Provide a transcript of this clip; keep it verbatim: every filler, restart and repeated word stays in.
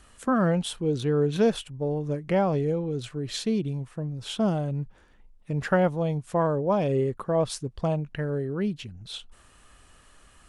inference was irresistible that Gallia was receding from the Sun and traveling far away across the planetary regions.